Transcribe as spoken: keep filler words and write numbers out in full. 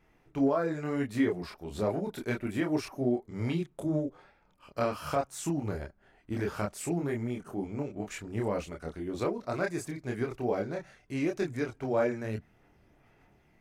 интеллектуальную девушку. Зовут эту девушку Мику э, Хацуне. Или Хацуне Мику. Ну, в общем, неважно, как ее зовут. Она действительно виртуальная. И это виртуальная